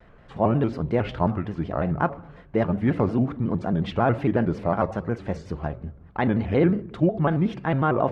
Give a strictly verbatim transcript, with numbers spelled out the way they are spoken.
Freundes und der strampelte sich einen ab, während wir versuchten, uns an den Stahlfedern des Fahrradsattels festzuhalten. Einen Helm trug man nicht einmal auf